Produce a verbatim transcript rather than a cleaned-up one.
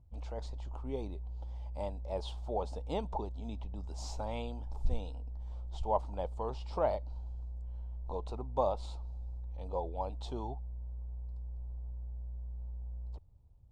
and tracks that you created. And as far as the input, you need to do the same thing. Start from that first track, go to the bus, and go one, two,